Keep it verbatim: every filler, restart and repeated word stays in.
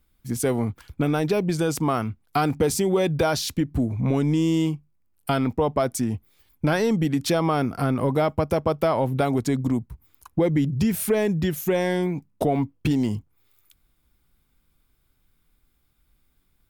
fifty-seven na Naija businessman and person wey dash people money and property. Na him be the chairman and oga patapata of Dangote Group, wey be different different company.